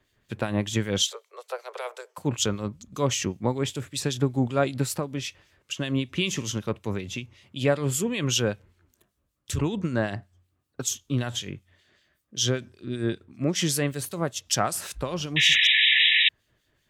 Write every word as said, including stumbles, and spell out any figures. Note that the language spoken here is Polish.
pytania, gdzie wiesz, to, no tak naprawdę, kurczę, no gościu, mogłeś to wpisać do Google'a i dostałbyś przynajmniej pięć różnych odpowiedzi. I ja rozumiem, że trudne, znaczy inaczej, że y, musisz zainwestować czas w to, że musisz